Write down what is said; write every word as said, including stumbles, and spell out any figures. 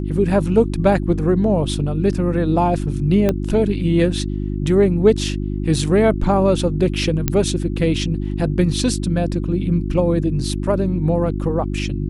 he would have looked back with remorse on a literary life of near thirty years, during which his rare powers of diction and versification had been systematically employed in spreading moral corruption.